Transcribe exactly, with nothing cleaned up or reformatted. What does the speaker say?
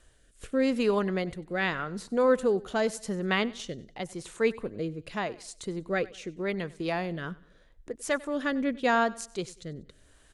through the ornamental grounds, nor at all close to the mansion, as is frequently the case, to the great chagrin of the owner, but several hundred yards distant.